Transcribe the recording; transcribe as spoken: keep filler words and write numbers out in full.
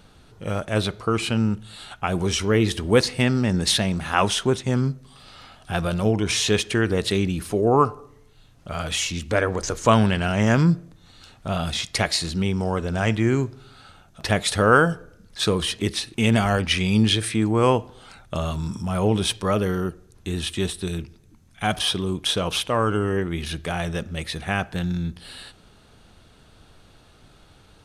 Uh, as a person, I was raised with him in the same house with him. I have an older sister that's eighty-four. Uh, she's better with the phone than I am. Uh, she texts me more than I do. Text her. So it's in our genes, if you will. Um, my oldest brother is just an absolute self-starter. He's a guy that makes it happen.